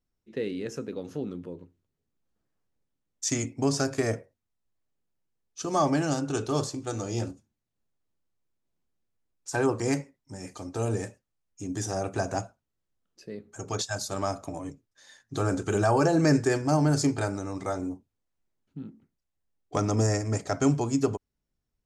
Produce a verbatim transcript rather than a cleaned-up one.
¿viste? Y eso te confunde un poco. Sí, vos sabés que yo más o menos dentro de todo siempre ando bien. Salvo que me descontrole y empieza a dar plata, Sí. pero puede ya ser más como dolente. Pero laboralmente, más o menos siempre ando en un rango. Mm. Cuando me, me escapé un poquito